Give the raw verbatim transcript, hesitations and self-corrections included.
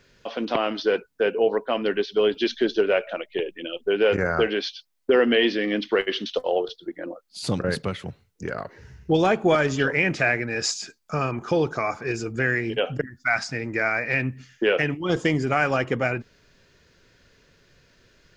oftentimes that that overcome their disabilities just because they're that kind of kid. You know, they're that, yeah. they're just they're amazing inspirations to all of us to begin with. Something right. special. Yeah. Well, likewise, your antagonist, um, Kolikoff, is a very, yeah. very fascinating guy. And yeah. and one of the things that I like about it